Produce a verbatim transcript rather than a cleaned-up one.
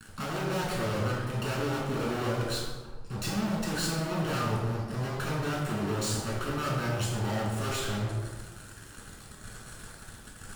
I went back, however, and gathered up the other logs, intending to take some of them down with me, and then come back for the rest if I could not manage them all the first time.